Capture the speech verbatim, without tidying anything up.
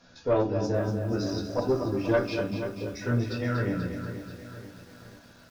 spelled as M. This is public rejection of Trinitarian.